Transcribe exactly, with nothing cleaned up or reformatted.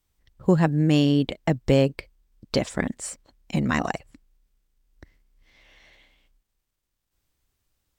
who have made a big difference in my life.